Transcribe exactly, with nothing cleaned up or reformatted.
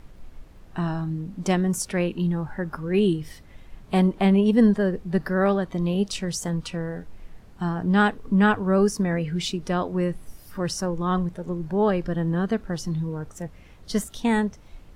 um, demonstrate, you know, her grief. And and even the, the girl at the nature center, uh, not not Rosemary, who she dealt with for so long with the little boy, but another person who works there, just can't